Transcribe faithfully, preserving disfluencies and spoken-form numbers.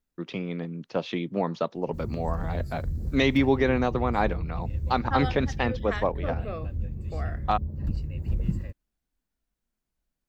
routine until she warms up a little bit more. I, I, maybe we'll get another one. I don't know. I'm I'm content with what we had. Uh,